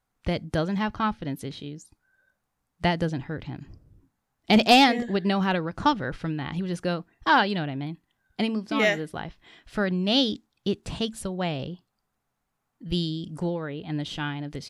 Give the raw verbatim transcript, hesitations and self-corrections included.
that doesn't have confidence issues, that doesn't hurt him. And and yeah. would know how to recover from that. He would just go, oh, you know what I mean? And he moves on yeah. with his life. For Nate, it takes away the glory and the shine of this